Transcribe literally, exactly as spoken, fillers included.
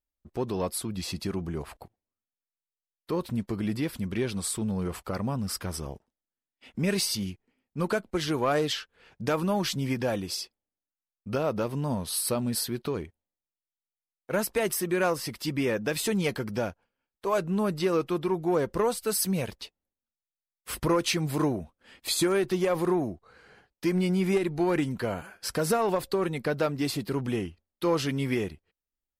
подал отцу десятирублевку. Тот, не поглядев, небрежно сунул ее в карман и сказал: «Мерси, ну как поживаешь? Давно уж не видались». «Да, давно, с самой святой». «Раз пять собирался к тебе, да все некогда. То одно дело, то другое, просто смерть». «Впрочем, вру, все это я вру. Ты мне не верь, Боренька. Сказал, во вторник отдам десять рублей, тоже не верь.